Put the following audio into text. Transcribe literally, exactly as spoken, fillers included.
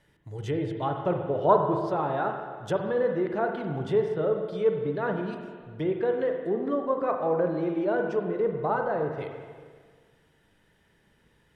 मुझे इस बात पर बहुत गुस्सा आया जब मैंने देखा कि मुझे सर्व किए बिना ही बेकर ने उन लोगों का ऑर्डर ले लिया जो मेरे बाद आए थे।